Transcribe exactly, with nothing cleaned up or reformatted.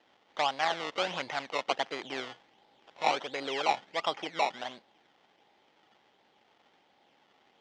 ก่อนหน้านี้เต้เห็นทำตัวปกติดีใครจะไปรู้หรอกว่าเขาคิดแบบนั้น